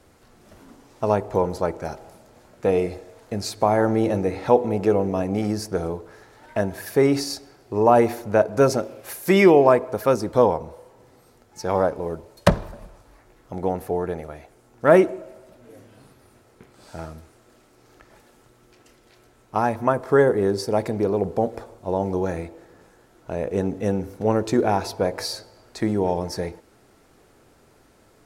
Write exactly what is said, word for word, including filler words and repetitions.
I like poems like that. They inspire me and they help me get on my knees, though, and face life that doesn't feel like the fuzzy poem. Say, all right, Lord, I'm going forward anyway. Right? Um, I my prayer is that I can be a little bump along the way uh, in, in one or two aspects to you all and say,